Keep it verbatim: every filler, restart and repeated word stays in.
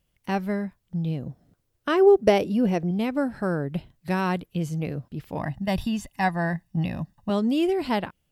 ever knew. I will bet you have never heard God is new before, that he's ever new. Well, neither had